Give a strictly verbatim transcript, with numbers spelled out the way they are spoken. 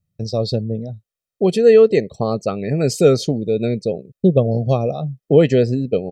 燃烧生命啊。我觉得有点夸张诶，他们社畜的那种日本文化啦，我也觉得是日本文